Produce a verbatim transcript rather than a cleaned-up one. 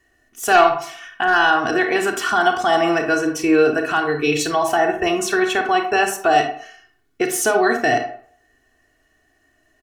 So um, there is a ton of planning that goes into the congregational side of things for a trip like this, but it's so worth it.